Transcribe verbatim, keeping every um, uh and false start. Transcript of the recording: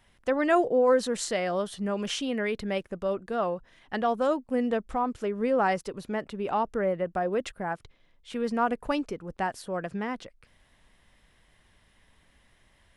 There were no oars or sails, no machinery to make the boat go, and although Glinda promptly realized it was meant to be operated by witchcraft, she was not acquainted with that sort of magic.